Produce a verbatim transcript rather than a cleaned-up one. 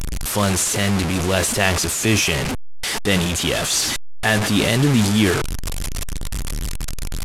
funds tend to be less tax efficient than E T Fs. At the end of the year,